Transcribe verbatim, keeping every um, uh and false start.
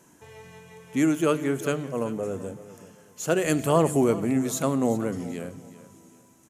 دیروز یاد گرفتم الان بلدم. سر امتحان خوبه بنویسم و نمره میگیرم.